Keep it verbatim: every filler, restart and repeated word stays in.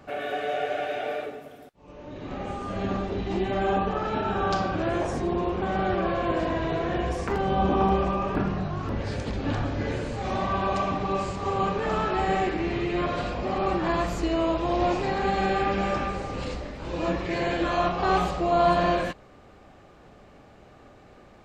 Porque la Pascua